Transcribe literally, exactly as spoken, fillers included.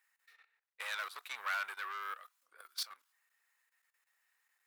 And I was looking around, and there were uh, some